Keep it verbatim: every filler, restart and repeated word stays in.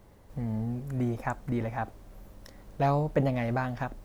อืมดีครับดีเลยครับแล้วเป็นยังไงบ้างครับ